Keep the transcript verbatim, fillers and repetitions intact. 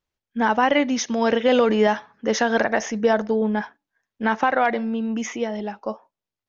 Navarrerismo ergel hori da desagerrarazi behar duguna, Nafarroaren minbizia delako.